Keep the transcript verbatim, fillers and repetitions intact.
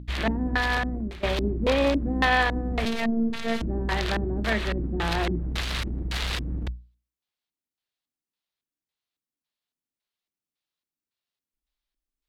Bye, baby, bye. Goodbye, another goodbye.